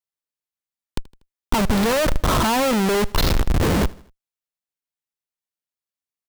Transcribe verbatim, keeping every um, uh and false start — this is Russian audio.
Observe how looks